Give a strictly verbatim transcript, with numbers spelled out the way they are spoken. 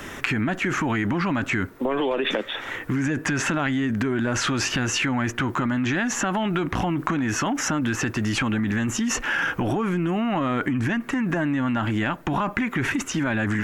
Mathieu Fauré. Bonjour Mathieu. Bonjour Adéchat. Vous êtes salarié de l'association Estocom N G S. Avant de prendre connaissance hein, de cette édition deux mille vingt-six, revenons euh, une vingtaine d'années en arrière pour rappeler que le festival a vu